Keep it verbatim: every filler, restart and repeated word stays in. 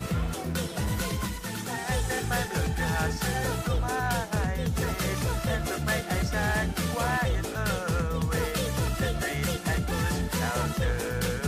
Em mai blur cả sự không ai về em từ bay ai xa quiet away the dream I could out